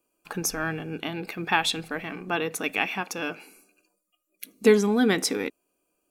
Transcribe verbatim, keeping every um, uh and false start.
concern and, and compassion for him. But it's like, I have to, there's a limit to it.